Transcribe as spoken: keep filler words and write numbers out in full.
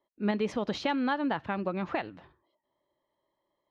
Men det är svårt att känna den där framgången själv.